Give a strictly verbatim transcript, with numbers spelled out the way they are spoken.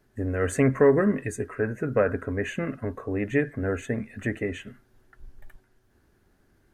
The nursing program is accredited by the Commission on Collegiate Nursing Education.